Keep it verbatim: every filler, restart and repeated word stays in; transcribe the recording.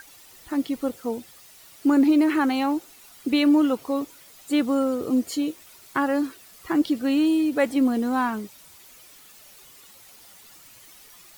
थांखिफोरखौ मोनहैनो हानायाव बे मुलुगखौ जेबो ओंथि आरो थांखि गैयै बायदि मोनो आं।